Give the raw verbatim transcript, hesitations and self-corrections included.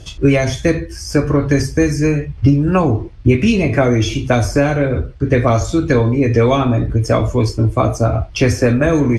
îi aștept să protesteze din nou. E bine că au ieșit aseară câteva sute, o mie de oameni câți au fost în fața C S M-ului.